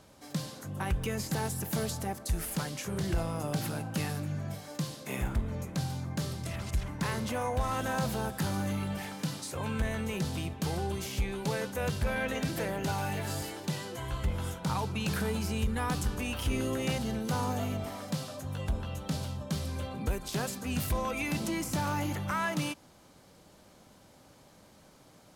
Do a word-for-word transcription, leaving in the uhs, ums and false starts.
I guess that's the first step to find true love again. Yeah. And you're one of a kind. So many people wish you were the girl in their lives. I'll be crazy not to be queuing in line. But just before you decide, I need